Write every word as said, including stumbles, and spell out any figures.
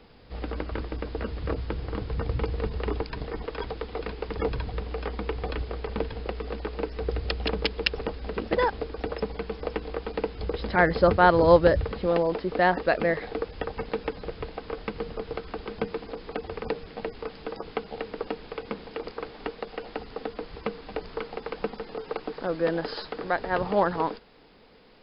Keep it up. She tired herself out a little bit. She went a little too fast back there. Oh goodness, we're about to have a horn honk.